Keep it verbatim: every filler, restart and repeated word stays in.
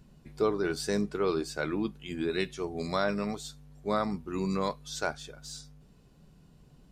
Director del Centro de Salud y Derechos Humanos Juan Bruno Zayas.